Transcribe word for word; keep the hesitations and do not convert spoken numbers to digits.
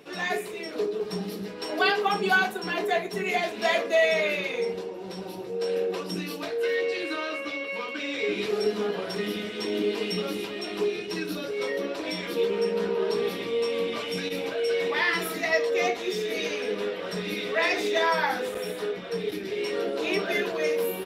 Bless you. Welcome you all to my thirty-three years birthday. See what Jesus do for me. Precious. Keep it with